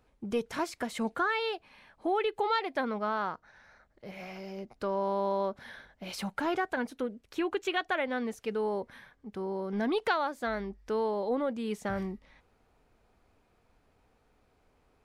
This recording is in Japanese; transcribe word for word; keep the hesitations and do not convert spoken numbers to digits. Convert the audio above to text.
で確か初回放り込まれたのがえー、っと、えー、初回だったかな、ちょっと記憶違ったらなんですけど、と浪川さんとオノディさん